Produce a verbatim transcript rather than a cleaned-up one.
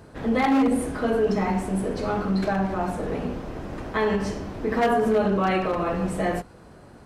And then his cousin texts and said, do you want to come to Belfast with me? And because there's another boy going, he says,